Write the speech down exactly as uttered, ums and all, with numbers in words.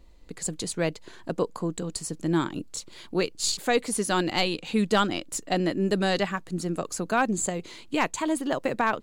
because I've just read a book called Daughters of the Night, which focuses on a whodunit, and the, the murder happens in Vauxhall Gardens. So, yeah, tell us a little bit about